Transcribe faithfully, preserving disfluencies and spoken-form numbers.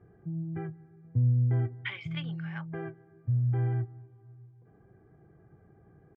갈색인가요?